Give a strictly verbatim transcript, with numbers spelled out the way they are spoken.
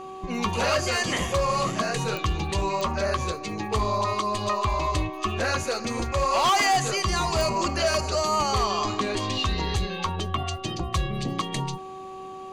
Eze n'ugbo, eze n'ugbo, eze n'ugbo, eze n'ugbo. Onye si na wee bute ego.